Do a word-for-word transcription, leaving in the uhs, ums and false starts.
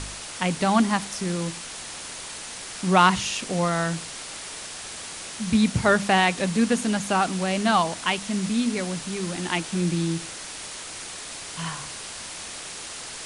I don't have to rush or be perfect or do this in a certain way. No, I can be here with you and I can be